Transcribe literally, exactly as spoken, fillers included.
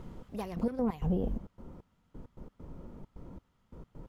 อยากอยากเพิ่มตรงไหนคะพี่